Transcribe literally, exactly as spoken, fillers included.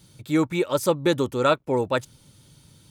येवपी असभ्य दोतोराक पळोवपाचें